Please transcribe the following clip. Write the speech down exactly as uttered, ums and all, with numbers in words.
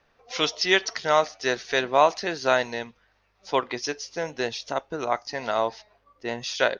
Frustriert knallt der Verwalter seinem Vorgesetzten den Stapel Akten auf den Schreibtisch.